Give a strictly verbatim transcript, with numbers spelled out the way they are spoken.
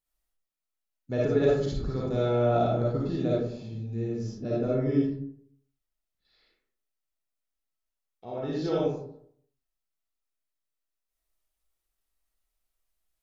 Mais attends, mais là, faut que je te présente à, à ma copine, la punaise, la dinguerie. En légende.